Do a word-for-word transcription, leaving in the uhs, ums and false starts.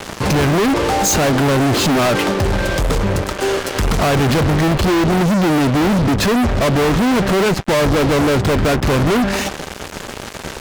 saygılarını sunar. Ayrıca bugünkü yayınımızı dinlediğiniz bütün aborjin ve Torres Boğazı Adaları topraklarının